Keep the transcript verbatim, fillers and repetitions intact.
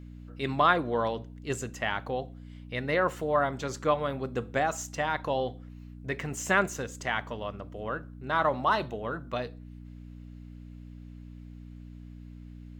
in my world, is a tackle. And therefore, I'm just going with the best tackle, the consensus tackle on the board. Not on my board, but